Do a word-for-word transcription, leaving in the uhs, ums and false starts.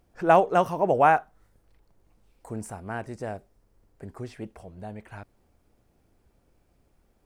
แล้วแล้วเขาก็บอกว่าคุณสามารถที่จะเป็นคู่ชีวิตผมได้ไหมครับ